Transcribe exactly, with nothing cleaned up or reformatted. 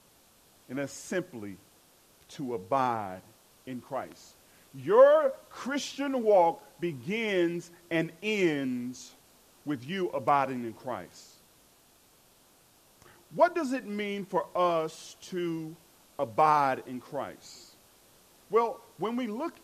And that's simply to abide in Christ. Your Christian walk begins and ends with you abiding in Christ. What does it mean for us to abide in Christ? Well, when we look